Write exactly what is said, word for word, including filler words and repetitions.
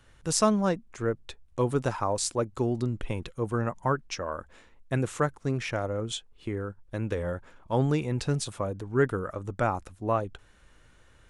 The sunlight dripped over the house like golden paint over an art jar, and the freckling shadows, here and there, only intensified the rigor of the bath of light.